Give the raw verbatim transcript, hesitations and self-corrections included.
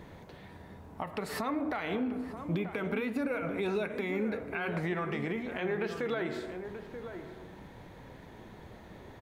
After some time, the temperature is attained at zero degree and it is sterilized.